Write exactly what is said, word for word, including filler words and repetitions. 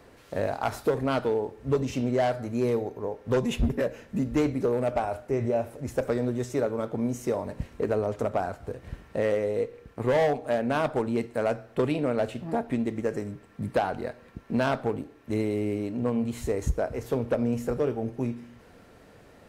eh, ha stornato dodici miliardi di euro, dodici miliardi di debito da una parte, li, ha, li sta facendo gestire ad una commissione e dall'altra parte. Eh, Roma, eh, Napoli è, la, Torino è la città più indebitata d'Italia, Napoli eh, non dissesta, e sono un amministratore con cui